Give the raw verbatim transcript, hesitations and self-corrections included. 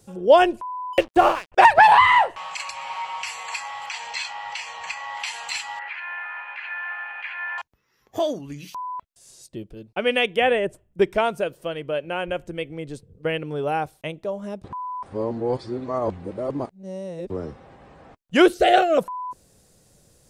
one time. Back my house! Holy shit. Stupid. I mean, I get it. It's the concept's funny, but not enough to make me just randomly laugh. Ain't gonna happen. Well, most in mouth, but I'm not. You say it on a